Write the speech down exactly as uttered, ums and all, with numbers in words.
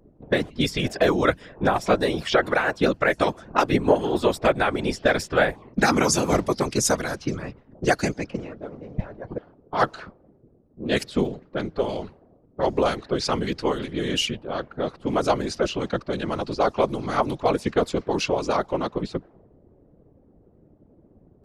päťtisíc eur, následne ich však vrátil preto, aby mohol zostať na ministerstve. Dám rozhovor potom, keď sa vrátime. Ďakujem pekne. Ak nechcú tento problém, ktorý sami vytvorili, vyriešiť, ak chcú mať za ministra človeka, ktorý nemá na to základnú mravnú kvalifikáciu a porušoval zákon ako vysoký